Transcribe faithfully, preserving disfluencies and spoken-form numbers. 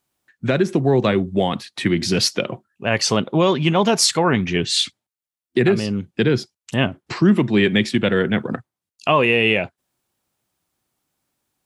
That is the world I want to exist, though. Excellent. Well, you know, that's scoring juice. It is. I mean, it is. Yeah. Provably, it makes you better at Netrunner. Oh, yeah, yeah.